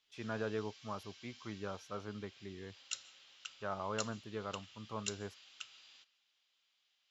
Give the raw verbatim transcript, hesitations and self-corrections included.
China ya llegó como a su pico y ya estás en declive. Ya obviamente llegará a un punto donde se